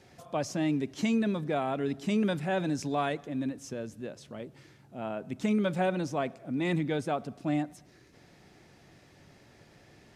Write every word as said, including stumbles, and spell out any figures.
by saying the kingdom of God or the kingdom of heaven is like, and then it says this, right? Uh, the kingdom of heaven is like a man who goes out to plant